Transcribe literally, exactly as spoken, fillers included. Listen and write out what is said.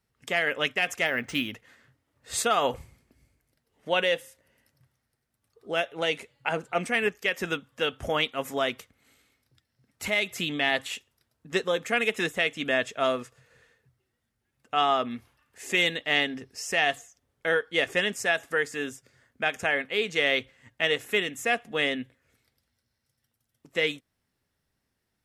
Gar- like, that's guaranteed. So, what if, let like, I'm, I'm trying to get to the, the point of, like, tag team match, th- like, trying to get to this tag team match of, um, Finn and Seth, or, yeah, Finn and Seth versus McIntyre and A J, and if Finn and Seth win, they